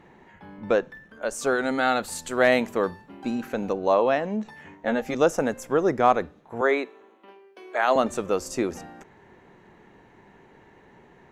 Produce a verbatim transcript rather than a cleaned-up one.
but a certain amount of strength or beef in the low end. And if you listen, it's really got a great balance of those two.